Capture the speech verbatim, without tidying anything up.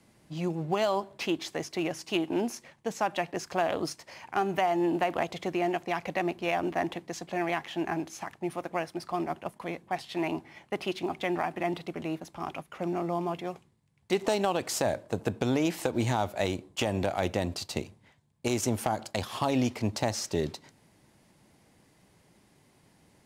you will teach this to your students, the subject is closed. And then they waited to the end of the academic year and then took disciplinary action and sacked me for the gross misconduct of questioning the teaching of gender identity belief as part of criminal law module. Did they not accept that the belief that we have a gender identity is in fact a highly contested